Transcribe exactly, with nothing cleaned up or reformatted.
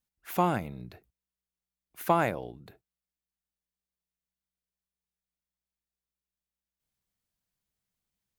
find, filed.